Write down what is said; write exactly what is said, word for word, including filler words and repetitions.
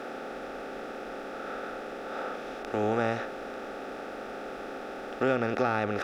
รู้ไหมเรื่องนั้นกลายมัน